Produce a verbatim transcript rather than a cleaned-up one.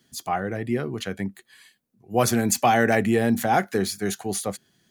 inspired idea, which I think was an inspired idea. In fact, there's there's cool stuff